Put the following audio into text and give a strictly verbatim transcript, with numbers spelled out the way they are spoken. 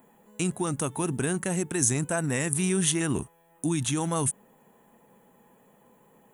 enquanto a cor branca representa a neve e o gelo. O idioma